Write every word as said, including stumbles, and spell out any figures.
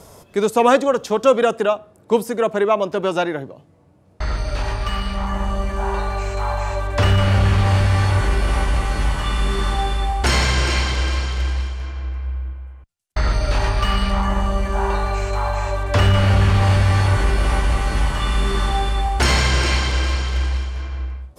किंतु समय गोटे छोट विरतिर खूब शीघ्र फेरिबा मंतव्य जारी रहिबो।